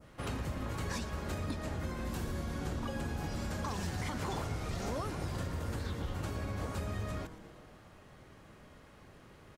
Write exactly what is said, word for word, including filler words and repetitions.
傲慢看破。